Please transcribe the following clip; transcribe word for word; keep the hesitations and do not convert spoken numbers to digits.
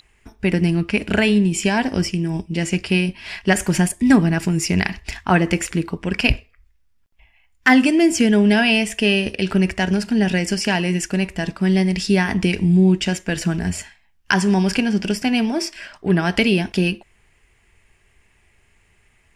pero tengo que reiniciar o si no, ya sé que las cosas no van a funcionar. Ahora te explico por qué. Alguien mencionó una vez que el conectarnos con las redes sociales es conectar con la energía de muchas personas. Asumamos que nosotros tenemos una batería que